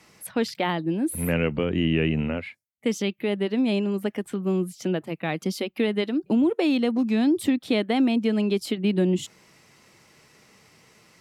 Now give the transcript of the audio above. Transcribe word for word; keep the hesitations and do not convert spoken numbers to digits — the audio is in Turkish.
Hoş geldiniz. Merhaba, iyi yayınlar. Teşekkür ederim. Yayınımıza katıldığınız için de tekrar teşekkür ederim. Umur Bey ile bugün Türkiye'de medyanın geçirdiği dönüş